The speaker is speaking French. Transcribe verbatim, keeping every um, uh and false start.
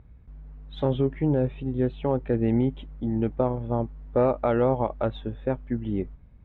Sans aucune affiliation académique, il ne parvint pas alors à se faire publier.